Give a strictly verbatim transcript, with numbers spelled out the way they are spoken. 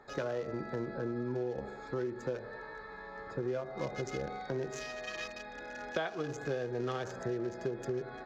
escalate and, and, and morph through to to the opposite. And it's that was the, the nicety was to, to